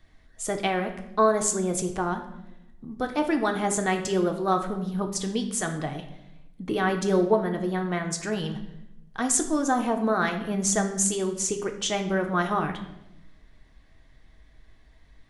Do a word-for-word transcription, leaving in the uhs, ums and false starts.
said Eric, honestly as he thought. But everyone has an ideal of love whom he hopes to meet someday. The ideal woman of a young man's dream. I suppose I have mine in some sealed secret chamber of my heart.